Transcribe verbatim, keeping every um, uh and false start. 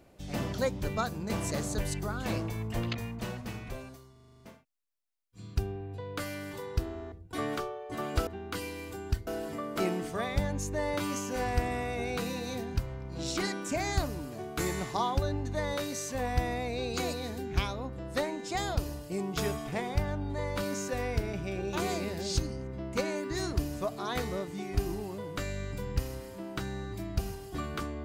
and click the button that says subscribe. In France they say Je t'aime. In Holland they say Hou van jou. In Japan they say Je t'aime, for I love you.